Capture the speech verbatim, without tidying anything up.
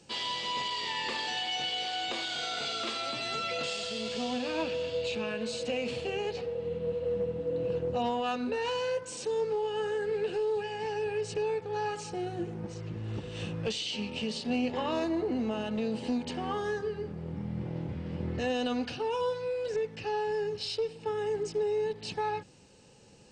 Going out, trying to stay fit. Oh, I met someone who wears your glasses. She kissed me on my new futon, and I'm clumsy 'cause she finds me attractive.